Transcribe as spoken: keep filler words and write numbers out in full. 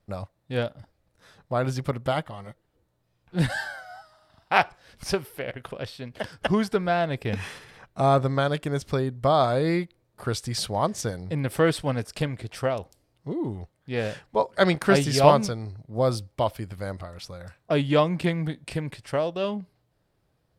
No. Yeah. Why does he put it back on her? It's a fair question. Who's the mannequin? Uh, the mannequin is played by Kristy Swanson. In the first one, it's Kim Cattrall. Ooh. Yeah. Well, I mean, Kristy young, Swanson was Buffy the Vampire Slayer. A young Kim Kim Cattrall, though?